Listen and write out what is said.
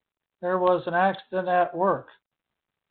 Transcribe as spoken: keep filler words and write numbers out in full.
there was an accident at work.